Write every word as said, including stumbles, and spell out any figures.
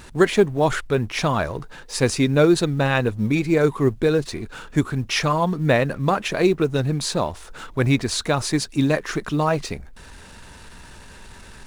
Richard Washburn-Child says he knows a man of mediocre ability who can charm men much abler than himself when he discusses electric lighting.